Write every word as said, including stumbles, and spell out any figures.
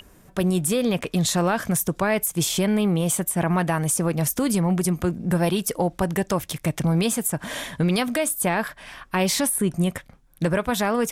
Понедельник, иншаллах, наступает священный месяц Рамадана. Сегодня в студии мы будем говорить о подготовке к этому месяцу. У меня в гостях Айша Сытник. Добро пожаловать